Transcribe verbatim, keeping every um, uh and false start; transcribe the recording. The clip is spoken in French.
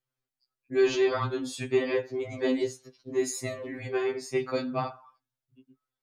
Le gérant d'une supérette minimaliste dessine lui-même ses codes barres.